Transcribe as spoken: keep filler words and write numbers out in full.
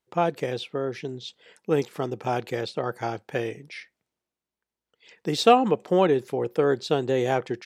podcast versions linked from the podcast archive page. The psalm appointed for third Sunday after